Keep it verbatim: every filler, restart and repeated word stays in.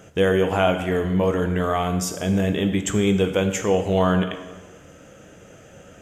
There you'll have your motor neurons, and then in between the ventral horn